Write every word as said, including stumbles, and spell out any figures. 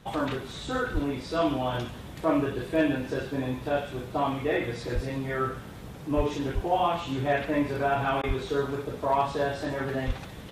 firm, but certainly someone from the defendants has been in touch with Tommy Davis, because in your motion to quash, you had things about how he was served with the process and everything.